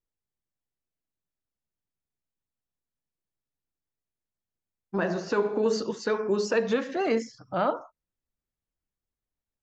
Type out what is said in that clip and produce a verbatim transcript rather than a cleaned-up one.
Mas o seu curso, o seu curso é difícil, hã?